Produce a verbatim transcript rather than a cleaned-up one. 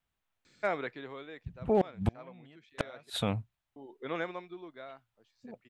Lembra aquele rolê que tava, Pô, mano, tava muito cheio. Acho que, tipo, eu não lembro o nome do lugar. Acho que você